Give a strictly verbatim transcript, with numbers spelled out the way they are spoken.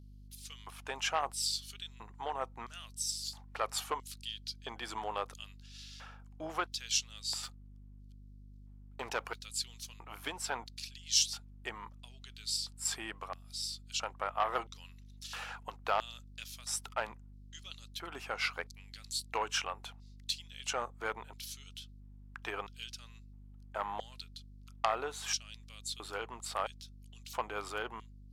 fünf den Charts für den Monat März. Platz fünf geht in diesem Monat an Uwe Teschners Interpretation von Vincent Cleachs Im Auge des Zebras. Erscheint bei Argon. Und da erfasst ein übernatürlicher Schrecken ganz Deutschland. Teenager werden entführt, deren Eltern ermordet. Alles scheinbar zur selben Zeit und von derselben